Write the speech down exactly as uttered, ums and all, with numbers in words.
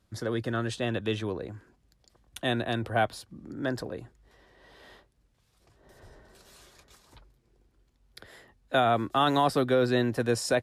so that we can understand it visually and, and perhaps mentally. Um, Ang also goes into this second